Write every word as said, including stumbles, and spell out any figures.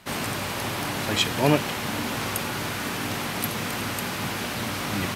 Place your bonnet.